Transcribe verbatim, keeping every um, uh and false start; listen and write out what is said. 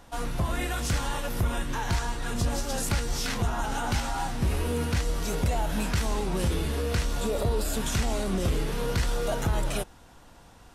Boy, don't try to front, I, I know just, just what you are. You got me going, you're oh so charming, but I can't